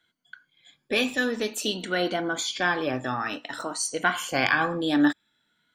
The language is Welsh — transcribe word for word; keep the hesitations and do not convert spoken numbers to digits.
Beth oeddet ti'n dweud am Awstralia ddoe, achos efallai awn ni am ychydig.